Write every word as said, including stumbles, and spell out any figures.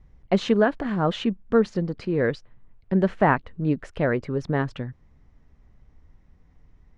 As she left the house she burst into tears, and the fact Mewks carried to his master.